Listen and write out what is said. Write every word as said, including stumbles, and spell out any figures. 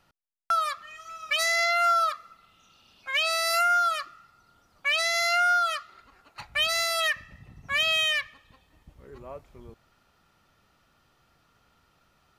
Very large fellow.